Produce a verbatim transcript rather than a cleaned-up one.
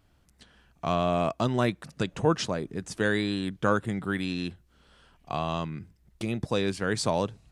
Uh, unlike like Torchlight, it's very dark and gritty. Um, gameplay is very solid.